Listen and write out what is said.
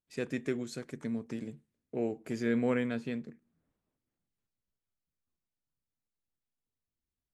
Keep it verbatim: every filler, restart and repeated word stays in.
Si a ti te gusta que te mutilen o que se demoren haciéndolo.